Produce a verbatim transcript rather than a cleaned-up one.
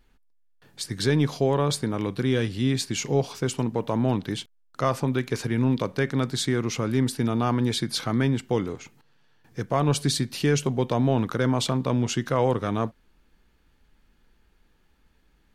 Στην ξένη χώρα, στην αλωτρία γη, στις όχθες των ποταμών της, κάθονται και θρηνούν τα τέκνα της Ιερουσαλήμ στην ανάμνηση της χαμένης πόλεως. Επάνω στις σιτιές των ποταμών κρέμασαν τα μουσικά όργανα